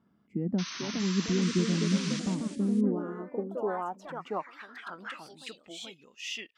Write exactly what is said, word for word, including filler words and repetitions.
觉得或者是别人觉得你很棒，收入啊、工作啊、成就很好，你就不会有事。